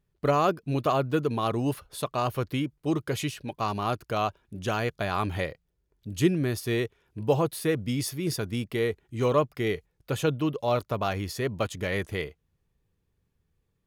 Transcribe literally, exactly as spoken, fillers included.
Prague متعدد معروف ثقافتی پرکشش مقامات کا جائے قیام ہے جن میں سے بہت سے بیسویں صدی کے یورپ کے تشدد اور تباہی سے بچ گئے تھے۔